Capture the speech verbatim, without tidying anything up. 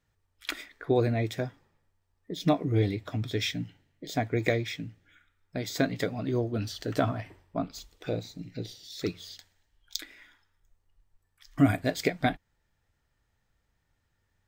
Coordinator. It's not really composition, it's aggregation. They certainly don't want the organs to die once the person has ceased. Right, let's get back.